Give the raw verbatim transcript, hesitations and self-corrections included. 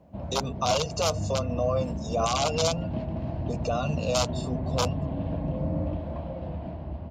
Im Alter von neun Jahren begann er zu komponieren.